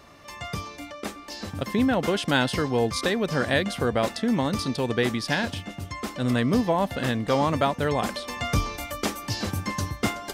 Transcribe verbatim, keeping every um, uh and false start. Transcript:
A female Bushmaster will stay with her eggs for about two months until the babies hatch, and then they move off and go on about their lives.